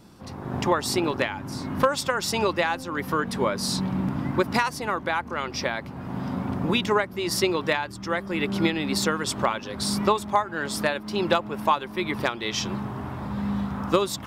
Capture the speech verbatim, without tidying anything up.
to our single dads. First, our single dads are referred to us. With passing our background check, we direct these single dads directly to community service projects, those partners that have teamed up with Father Figure Foundation. Those